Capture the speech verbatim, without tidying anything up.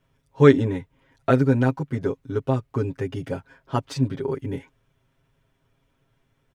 ꯍꯣꯏ ꯏꯅꯦ ꯑꯗꯨꯒ ꯅꯥꯀꯨꯞꯄꯤꯗꯣ ꯂꯨꯄꯥ ꯀꯨꯟꯇꯒꯤꯒ ꯍꯥꯞꯆꯤꯟꯕꯤꯔꯛꯑꯣ ꯏꯅꯦ꯫